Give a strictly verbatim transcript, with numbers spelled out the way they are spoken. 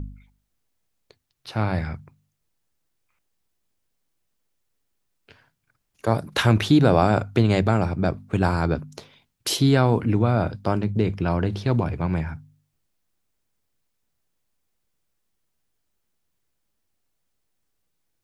ใช่ครับก็ทางพี่แบบว่าเป็นยังไงบ้างเหรอครับแบบเวลาแบบเที่ยวหรือว่าตอนเด็กๆเราได้เที่ยวบ่อยบ้างไหมครับ